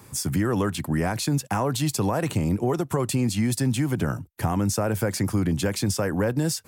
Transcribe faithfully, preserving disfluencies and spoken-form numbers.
Severe allergic reactions, allergies to lidocaine, or the proteins used in Juvederm. Common side effects include injection site redness,